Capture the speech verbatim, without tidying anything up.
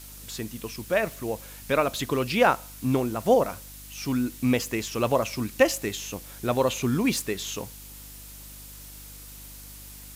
sentito superfluo, però la psicologia non lavora sul me stesso, lavora sul te stesso, lavora su lui stesso.